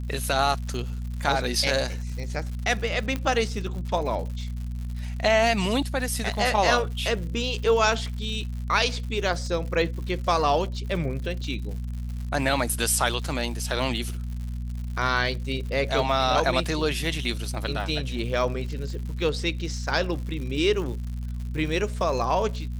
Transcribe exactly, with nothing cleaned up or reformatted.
Exato. Cara, isso é... É, é, bem, é bem parecido com Fallout. É muito parecido é, com Fallout. É, é bem... Eu acho que a inspiração pra isso... Porque Fallout é muito antigo. Ah, não, mas The Silo também. The Silo é um livro. Ah, entendi. É, que é, uma, realmente... é uma trilogia de livros, na verdade. Entendi, realmente não sei. Porque eu sei que Silo, o primeiro... O primeiro Fallout